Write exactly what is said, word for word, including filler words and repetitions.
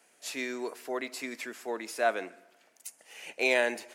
two forty-two through forty-seven. And